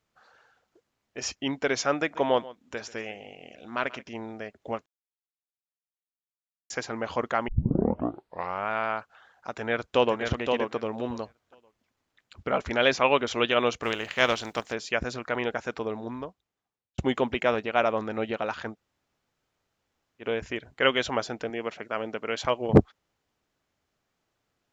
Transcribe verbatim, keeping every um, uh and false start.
es interesante cómo desde el marketing de cualquier es el mejor camino a, a tener todo, que es lo que quiere todo el mundo. Pero al final es algo que solo llegan los privilegiados. Entonces, si haces el camino que hace todo el mundo, es muy complicado llegar a donde no llega la gente. Quiero decir, creo que eso me has entendido perfectamente, pero es algo